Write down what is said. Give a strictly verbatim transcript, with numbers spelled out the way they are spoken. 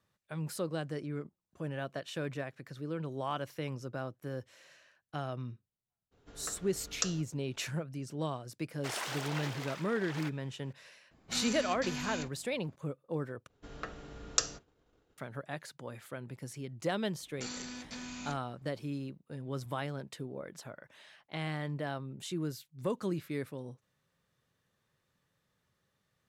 I'm so glad that you pointed out that show, Jack, because we learned a lot of things about the um, Swiss cheese nature of these laws, because the woman who got murdered, who you mentioned, she had already had a restraining order from her ex-boyfriend because he had demonstrated uh, that he was violent towards her. And um, she was vocally fearful